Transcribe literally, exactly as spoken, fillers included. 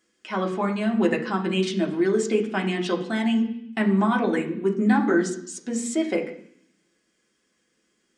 California with a combination of real estate financial planning and modeling with numbers specific.